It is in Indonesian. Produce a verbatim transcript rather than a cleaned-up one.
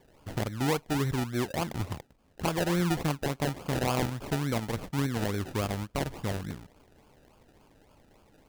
sebesar dua puluh ribu M I H. Kabar ini disampaikan secara langsung dan resmi melalui siaran pers Xiaomi.